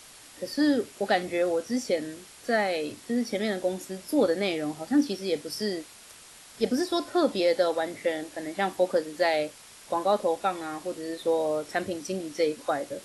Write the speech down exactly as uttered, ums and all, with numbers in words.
可是我感觉我之前在就是前面的公司做的内容，好像其实也不是，也不是说特别的完全可能像 focus 在广告投放啊，或者是说产品经理这一块的。